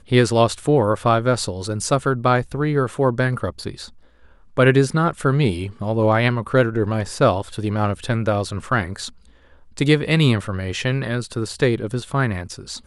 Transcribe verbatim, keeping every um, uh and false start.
He has lost four or five vessels and suffered by three or four bankruptcies. But it is not for me, although I am a creditor myself to the amount of ten thousand francs, to give any information as to the state of his finances.